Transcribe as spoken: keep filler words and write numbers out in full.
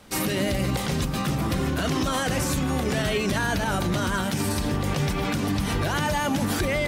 Amar es una y nada más. A la mujer